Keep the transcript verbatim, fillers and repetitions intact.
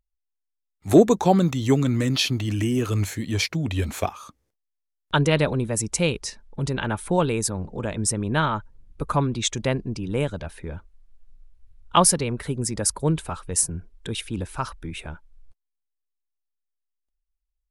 Wo bekommen die jungen Menschen die Lehren für ihr Studienfach? An der der Universität und in einer Vorlesung oder im Seminar bekommen die Studenten die Lehre dafür. Außerdem kriegen sie das Grundfachwissen durch viele Fachbücher.